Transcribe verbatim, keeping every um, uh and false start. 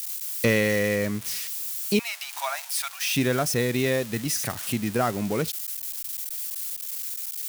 E in edicola iniziò ad uscire la serie degli scacchi di Dragon Ball